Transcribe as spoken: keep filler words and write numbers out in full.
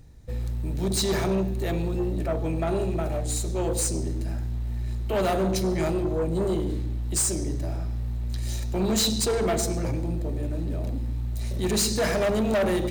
무지함 때문이라고만 말할 수가 없습니다. 또 다른 중요한 원인이 있습니다. 본문 십 절 말씀을 한번 보면은요, 이르시되 하나님 나라의